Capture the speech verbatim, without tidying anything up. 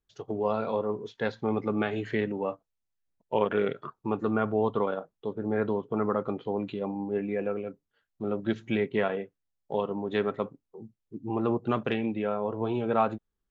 हुआ और उस टेस्ट में मतलब मैं ही फेल हुआ। और मतलब मैं बहुत रोया। तो फिर मेरे दोस्तों ने बड़ा कंसोल किया मेरे लिए, अलग अलग मतलब गिफ्ट लेके आए और मुझे मतलब मतलब उतना प्रेम दिया। और वहीं अगर आज